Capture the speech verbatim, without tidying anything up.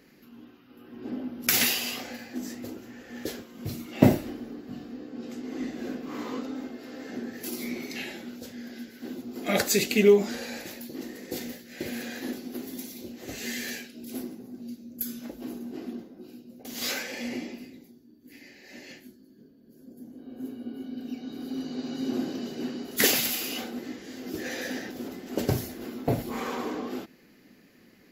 achtzig Kilo.